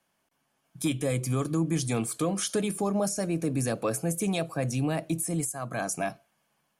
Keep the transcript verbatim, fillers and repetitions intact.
Китай твердо убежден в том, что реформа Совета Безопасности необходима и целесообразна.